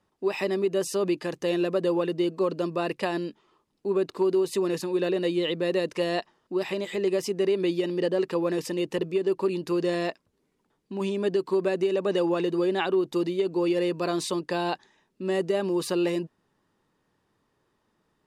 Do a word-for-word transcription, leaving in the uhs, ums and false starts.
waxayna middaas sababi karta in labada waalid ay goor dambe arkaan ubadkooda oo si wanaagsan u ilaalinaya cibaadaadka waxayna xilligaasi dareemayaan midhadhalka wanaagsan ee tarbiyada korintooda muhiimadda koobaad ee labada waalid waa in carruurtooda iyagoo yaray baransoonka maadaama uusan lahayn